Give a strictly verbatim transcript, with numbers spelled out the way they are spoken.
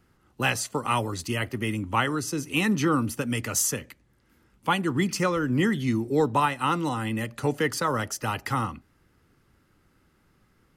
Lasts for hours, deactivating viruses and germs that make us sick. Find a retailer near you or buy online at Cofix R X dot com.